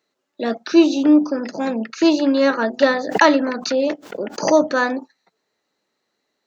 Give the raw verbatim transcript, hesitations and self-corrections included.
La cuisine comprend une cuisinière à gaz alimentée au propane.